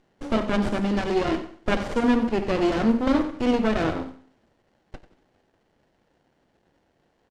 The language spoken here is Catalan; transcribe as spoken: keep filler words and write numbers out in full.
pel pensament aliè, persona amb criteri ample i liberal.